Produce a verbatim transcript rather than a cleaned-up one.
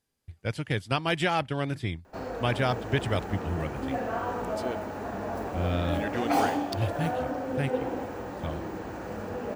That's okay. It's not my job to run the team. It's my job to bitch about the people who run the team. That's it. Uh, and you're doing great. Thank you. Thank you.